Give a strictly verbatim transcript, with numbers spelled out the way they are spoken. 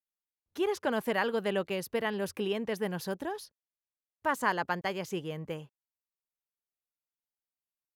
¿Quieres conocer algo de lo que esperan los clientes de nosotros? Pasa a la pantalla siguiente.